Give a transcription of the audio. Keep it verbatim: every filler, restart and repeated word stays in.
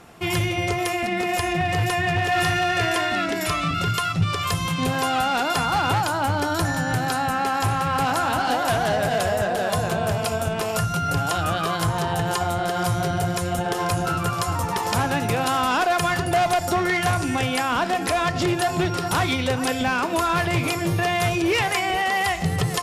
அகிலமெல்லாம் வாழுகின்ற